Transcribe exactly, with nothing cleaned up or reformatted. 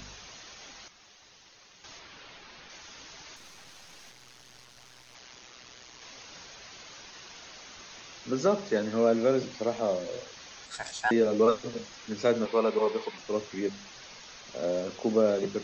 بالظبط، يعني هو الفاريز بصراحة هي الواد من ساعة ما اتولد وهو بياخد بطولات كبيرة. آه، كوبا